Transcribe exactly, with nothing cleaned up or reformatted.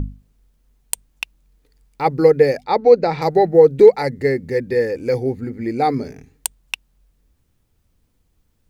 Ablɔɖe abɔda habɔbɔ do age geɖe le hoʋiʋli la me.